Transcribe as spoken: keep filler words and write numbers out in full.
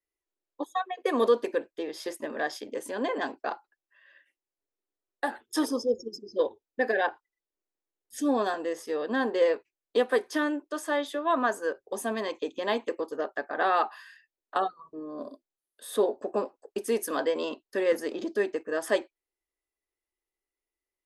納めて戻ってくるっていうシステムらしいんですよね、なんか。あ、そうそうそうそうそうそう。だからそうなんですよ。なんで、やっぱりちゃんと最初はまず納めなきゃいけないってことだったから、あの、そう、ここいついつまでにとりあえず入れといてください